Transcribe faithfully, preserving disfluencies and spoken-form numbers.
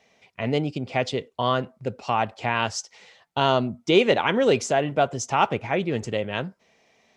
and then you can catch it on the podcast. Um, David, I'm really excited about this topic. How are you doing today, man?